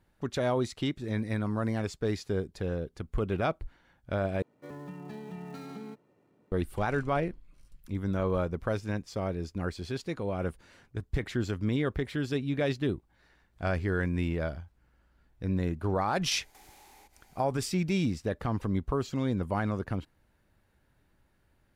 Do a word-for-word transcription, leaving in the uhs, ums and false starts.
which I always keep, and, and I'm running out of space to to, to put it up. Uh, I'm very flattered by it, even though uh, the president saw it as narcissistic. A lot of the pictures of me are pictures that you guys do uh, here in the uh, in the garage. All the C Ds that come from you personally and the vinyl that comes.